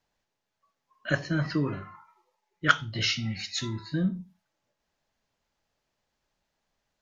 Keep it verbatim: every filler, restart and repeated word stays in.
A-t-an tura, iqeddacen-ik ttewten.